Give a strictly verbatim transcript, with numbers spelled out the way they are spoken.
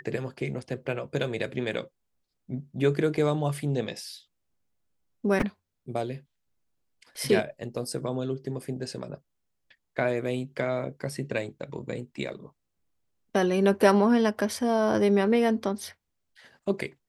tenemos que irnos temprano. Pero mira, primero, yo creo que vamos a fin de mes. Bueno. ¿Vale? Sí. Ya, entonces vamos el último fin de semana. Cae veinte, ca- casi treinta, pues veinte y algo. Vale, y nos quedamos en la casa de mi amiga entonces. Ok,